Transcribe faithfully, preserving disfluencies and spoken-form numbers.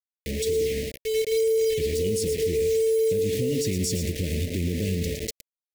It is also clear that equality inside the plane had been abandoned.